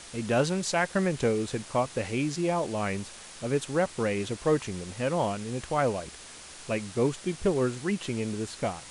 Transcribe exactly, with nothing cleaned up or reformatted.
A dozen Sacramentos had caught the hazy outlines of its rep rays approaching them head-on in the twilight, like ghostly pillars reaching into the sky.